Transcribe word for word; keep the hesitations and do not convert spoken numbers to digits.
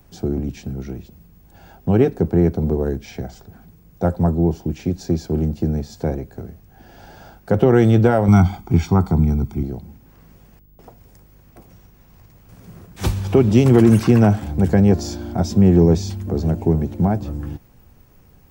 свою личную жизнь, но редко при этом бывают счастливы. Так могло случиться и с Валентиной Стариковой, которая недавно пришла ко мне на прием. В тот день Валентина, наконец, осмелилась познакомить мать